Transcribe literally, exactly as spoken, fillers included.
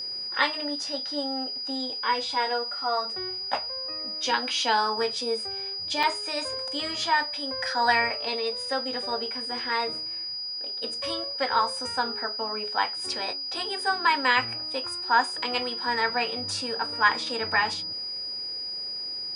I'm going to be taking the eyeshadow called Junk Show, which is just this fuchsia pink color, and it's so beautiful because it has, like, it's pink but also some purple reflex to it. Taking some of my MAC Fix Plus, I'm going to be putting that right into a flat shader brush.